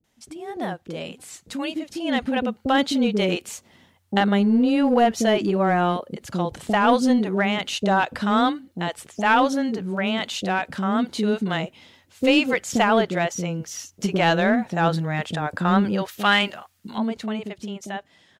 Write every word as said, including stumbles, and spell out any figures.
Stand-up dates. twenty fifteen, I put up a bunch of new dates at my new website U R L. It's called thousand ranch dot com. That's thousand ranch dot com. Two of my favorite salad dressings together, thousand ranch dot com. You'll find all my twenty fifteen stuff.